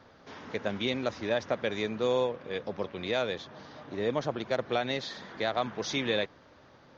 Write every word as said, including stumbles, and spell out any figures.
que también la ciudad está perdiendo eh, oportunidades y debemos aplicar planes que hagan posible la